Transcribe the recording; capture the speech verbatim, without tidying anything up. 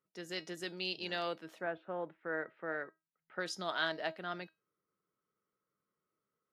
Does it does it meet, you know, the threshold for for personal and economic